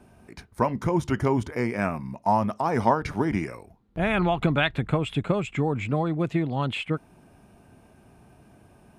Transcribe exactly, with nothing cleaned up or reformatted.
From Coast to Coast A M on iHeartRadio. And welcome back to Coast to Coast. George Noory with you, Lon Strickland.